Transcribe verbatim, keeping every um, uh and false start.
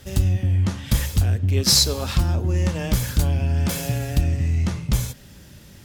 I get so hot when I cry.